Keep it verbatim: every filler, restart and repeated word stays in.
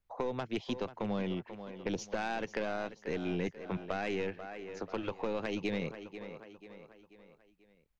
juegos más viejitos como el, el StarCraft, el Age of Empires. Esos fueron los juegos ahí que me